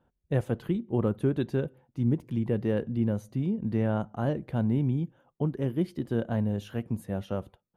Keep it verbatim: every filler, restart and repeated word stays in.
Er vertrieb oder tötete die Mitglieder der Dynastie der al-Kanemi und errichtete eine Schreckensherrschaft.